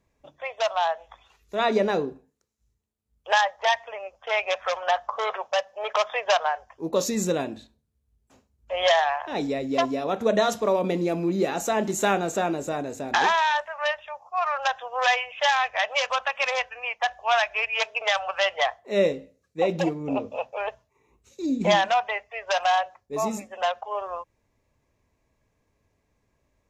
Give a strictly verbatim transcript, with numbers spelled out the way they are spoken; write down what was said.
Switzerland. Australia now. Na Jacqueline Chege from Nakuru, but niko Switzerland. Uko Switzerland? Yeah. Aya ya ya, watu wa diaspora wameniamulia. Asante sana sana sana sana. Ah, tumeshukuru na tufurahishaga. Ni gota kile hetu ni takwara geria ginya muthenya. Eh, thank you muno. Yeah, no, the Switzerland. This is Nakuru.